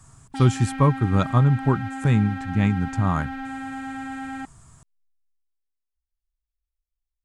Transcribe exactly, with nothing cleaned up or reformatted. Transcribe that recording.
So she spoke of the unimportant thing to gain the time.